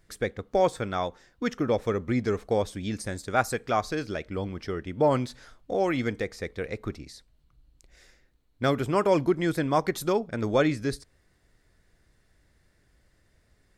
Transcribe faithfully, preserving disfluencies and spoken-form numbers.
expect a pause for now, which could offer a breather of course to yield-sensitive asset classes like long maturity bonds or even tech sector equities. Now, it is not all good news in markets though, and the worries this